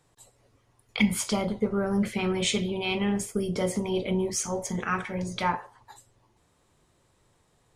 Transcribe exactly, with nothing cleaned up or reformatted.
Instead, the ruling family should unanimously designate a new sultan after his death.